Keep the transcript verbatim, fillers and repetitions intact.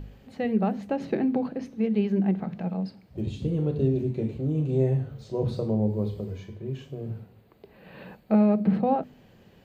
Was das für ein Buch ist, wir lesen einfach daraus. Перед чтением этой великой книги слов самого Господа Шри Кришны, uh, bevor